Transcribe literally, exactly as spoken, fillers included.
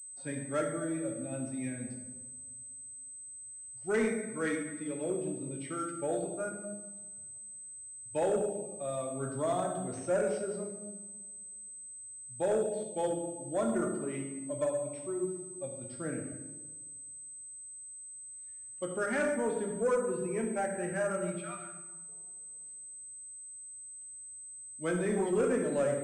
Saint Gregory of Nazianzen. Great, great theologians in the church, both of them. Both uh, were drawn to asceticism. Both spoke wonderfully about the truth of the Trinity. But perhaps most important is the impact they had on each other. When they were living a life